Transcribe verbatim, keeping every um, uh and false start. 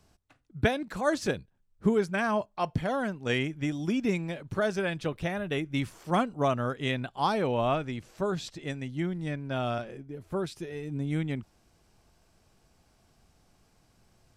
Ben Carson, who is now apparently the leading presidential candidate, the front runner in Iowa, the first in the union, uh, first in the union.